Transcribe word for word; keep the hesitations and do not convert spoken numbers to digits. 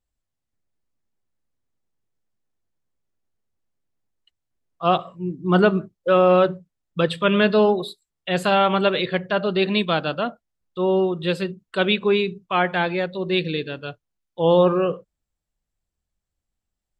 अ, मतलब अ, बचपन में तो उस- ऐसा मतलब इकट्ठा तो देख नहीं पाता था। तो जैसे कभी कोई पार्ट आ गया तो देख लेता था। और